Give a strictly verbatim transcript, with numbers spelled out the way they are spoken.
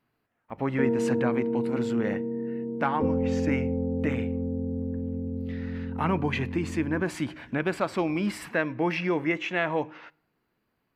A podívejte se, David potvrzuje, tam jsi ty. Ano, Bože, ty jsi v nebesích. Nebesa jsou místem Božího věčného